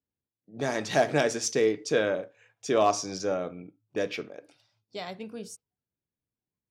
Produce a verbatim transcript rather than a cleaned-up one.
antagonize the state to to Austin's um, detriment. Yeah, I think we've